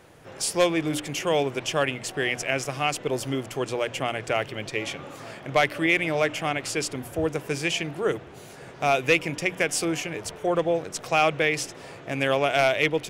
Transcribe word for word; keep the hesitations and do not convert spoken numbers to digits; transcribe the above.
slowly lose control of the charting experience as the hospitals move towards electronic documentation. And by creating an electronic system for the physician group, uh, they can take that solution, it's portable, it's cloud-based, and they're uh, able to